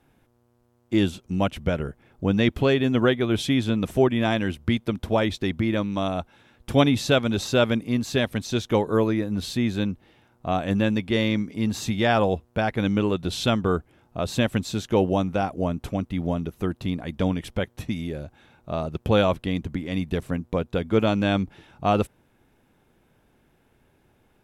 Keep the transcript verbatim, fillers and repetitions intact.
is much better. When they played in the regular season, the 49ers beat them twice. They beat them uh, twenty-seven to seven in San Francisco early in the season, uh, and then the game in Seattle back in the middle of December. Uh, San Francisco won that one twenty-one to thirteen. I don't expect the uh, uh, the playoff game to be any different, but uh, good on them. Uh, the